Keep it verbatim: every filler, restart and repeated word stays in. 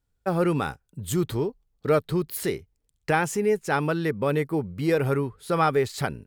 हरूमा जुथो र थुत्से, टाँसिने चामलले बनेको बियरहरू समावेश छन्।